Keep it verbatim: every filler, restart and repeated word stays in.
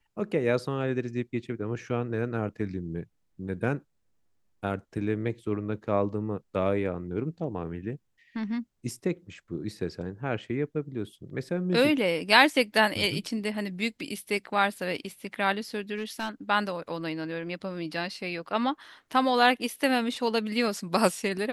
Okey ya sonra hallederiz deyip geçebilir ama şu an neden ertelediğimi, mi? Neden ertelemek zorunda kaldığımı daha iyi anlıyorum tamamıyla. Hı hı. İstekmiş bu. İstesen her şeyi yapabiliyorsun. Mesela müzik. Öyle gerçekten Hı e, hı. içinde hani büyük bir istek varsa ve istikrarlı sürdürürsen ben de o- ona inanıyorum, yapamayacağın şey yok ama tam olarak istememiş olabiliyorsun bazı şeyleri,